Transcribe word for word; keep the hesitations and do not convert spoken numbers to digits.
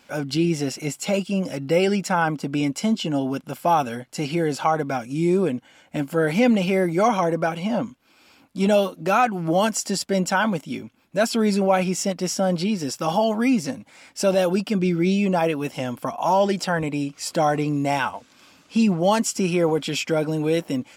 of Jesus is taking a daily time to be intentional with the Father, to hear his heart about you and, and for him to hear your heart about him. You know, God wants to spend time with you. That's the reason why he sent his son Jesus, the whole reason, so that we can be reunited with him for all eternity starting now. He wants to hear what you're struggling with and